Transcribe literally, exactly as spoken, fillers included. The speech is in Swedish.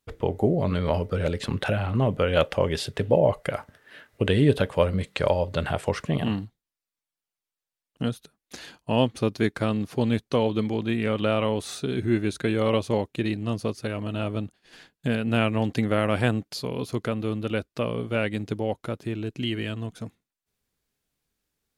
upp och gå nu och har börjat liksom träna och börjat ta sig tillbaka. Och det är ju tack vare mycket av den här forskningen. Mm. Just det. Ja, så att vi kan få nytta av den både i att lära oss hur vi ska göra saker innan så att säga, men även eh, när någonting väl har hänt så, så kan det underlätta vägen tillbaka till ett liv igen också.